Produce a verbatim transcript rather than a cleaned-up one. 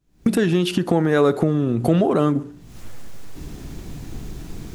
Muita gente que come ela com, com morango.